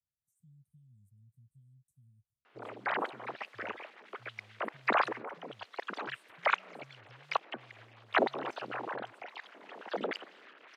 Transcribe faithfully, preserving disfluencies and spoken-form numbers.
few counties when compared to